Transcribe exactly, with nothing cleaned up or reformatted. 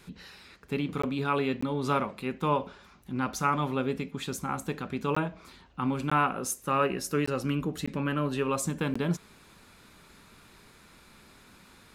který probíhal jednou za rok. Je to napsáno v Levitiku šestnácté kapitole a možná stojí za zmínku připomenout, že vlastně ten den